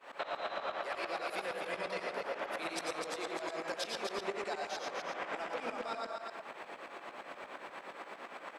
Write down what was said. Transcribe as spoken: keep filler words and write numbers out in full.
E arriva alla fine del primo tempo, finiscono così quarantacinque minuti di calcio, una prima parte